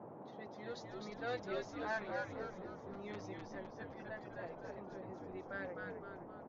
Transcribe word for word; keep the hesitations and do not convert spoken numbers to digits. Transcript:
Introduced melodious arias of music and popular tracks into his library.